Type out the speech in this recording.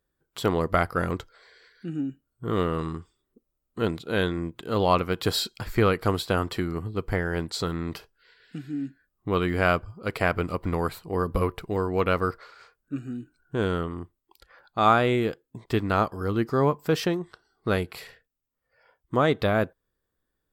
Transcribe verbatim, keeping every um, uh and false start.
similar background. Mm-hmm. Um, and and a lot of it just, I feel like, comes down to the parents and mm-hmm. whether you have a cabin up north or a boat or whatever. Mm-hmm. Um, I did not really grow up fishing. Like, my dad